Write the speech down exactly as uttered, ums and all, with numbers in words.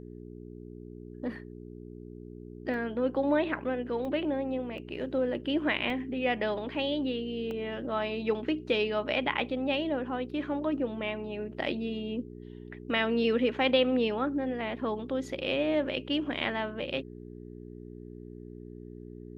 Ờ, tôi cũng mới học nên cũng không biết nữa, nhưng mà kiểu tôi là ký họa, đi ra đường thấy cái gì rồi dùng viết chì rồi vẽ đại trên giấy rồi thôi, chứ không có dùng màu nhiều. Tại vì màu nhiều thì phải đem nhiều á, nên là thường tôi sẽ vẽ ký họa là vẽ